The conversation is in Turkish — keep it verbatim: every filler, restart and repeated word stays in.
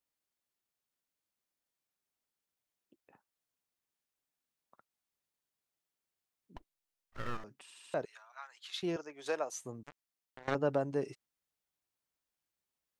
Evet, süper ya. Yani iki şehir de güzel aslında. Bu arada ben de